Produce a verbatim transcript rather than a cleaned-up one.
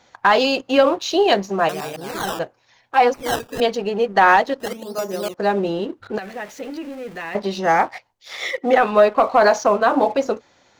Aí, e eu não tinha desmaiado, nada. Aí eu tinha minha dignidade, eu tenho um olhando pra mim, na verdade sem dignidade já. Minha mãe com o coração na mão, pensando